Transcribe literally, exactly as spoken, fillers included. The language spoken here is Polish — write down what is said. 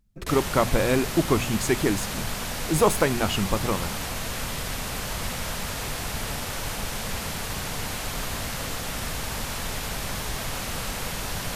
kropka p l ukośnik Sekielski. Zostań naszym patronem.